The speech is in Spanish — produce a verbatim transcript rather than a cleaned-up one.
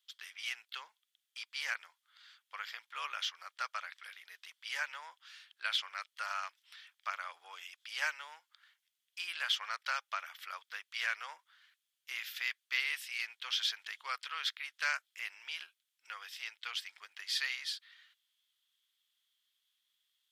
de viento y piano. Por ejemplo, la sonata para clarinete y piano, la sonata para oboe y piano y la sonata para flauta y piano F P ciento sesenta y cuatro, escrita en mil novecientos cincuenta y seis